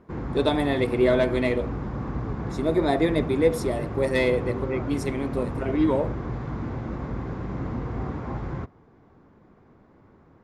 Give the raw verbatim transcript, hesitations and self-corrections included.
Yo también elegiría blanco y negro. Sino que me daría una epilepsia después de, después de quince minutos de estar vivo.